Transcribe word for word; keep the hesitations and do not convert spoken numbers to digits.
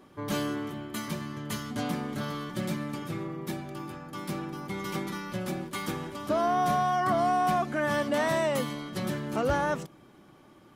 Poor old granddad left